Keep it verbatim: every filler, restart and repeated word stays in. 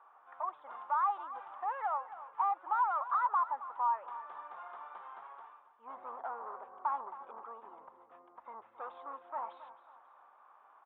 ocean riding with turtles. And tomorrow I'm off on safari. Using only the finest ingredients. Sensationally fresh.